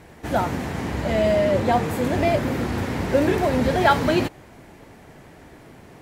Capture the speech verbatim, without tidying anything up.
yaptığını ve ömrü boyunca da yapmayı